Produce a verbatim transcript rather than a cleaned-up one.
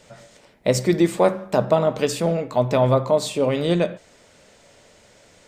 Est-ce que des fois, t'as pas l'impression, quand tu es en vacances sur une île,